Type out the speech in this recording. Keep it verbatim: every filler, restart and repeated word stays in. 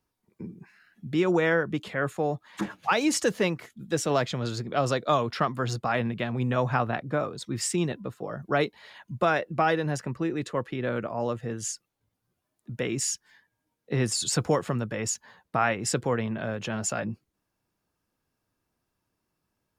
be aware, be careful. I used to think this election was, I was like, oh, Trump versus Biden again. We know how that goes. We've seen it before, right? But Biden has completely torpedoed all of his base, his support from the base by supporting a genocide.